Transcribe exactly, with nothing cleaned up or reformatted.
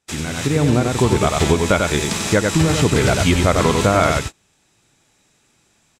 Crea un arco de bajo voltaje que actúa sobre la pieza rota.